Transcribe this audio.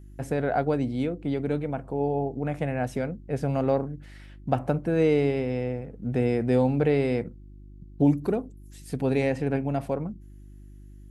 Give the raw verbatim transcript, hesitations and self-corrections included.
hacer Agua di Gio, que yo creo que marcó una generación. Es un olor bastante de, de, de hombre pulcro, si se podría decir de alguna forma.